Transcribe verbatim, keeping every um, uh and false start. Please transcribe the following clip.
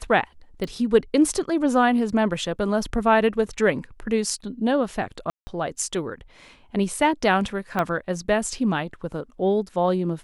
threat that he would instantly resign his membership unless provided with drink produced no effect on the polite steward, and he sat down to recover as best he might with an old volume of